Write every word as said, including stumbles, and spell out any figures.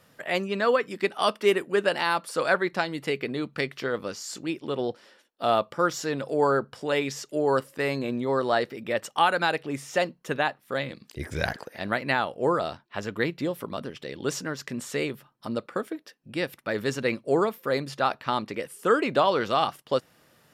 And you know what? You can update it with an app. So every time you take a new picture of a sweet little uh, person or place or thing in your life, it gets automatically sent to that frame. Exactly. And right now, Aura has a great deal for Mother's Day. Listeners can save on the perfect gift by visiting aura frames dot com to get thirty dollars off plus